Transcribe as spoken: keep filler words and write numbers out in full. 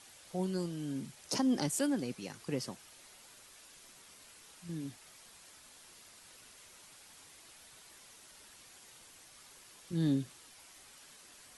보는, 찾, 아니, 쓰는 앱이야. 그래서. 음, 음.